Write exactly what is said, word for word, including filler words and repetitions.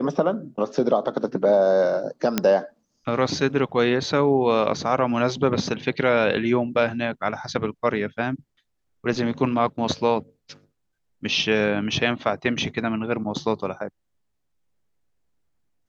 مثلا راس صدر اعتقد هتبقى جامده يعني. راس صدر كويسة وأسعارها مناسبة، بس الفكرة اليوم بقى هناك على حسب القرية، فاهم؟ ولازم يكون معاك مواصلات. مش مش هينفع تمشي كده من غير مواصلات ولا حاجة.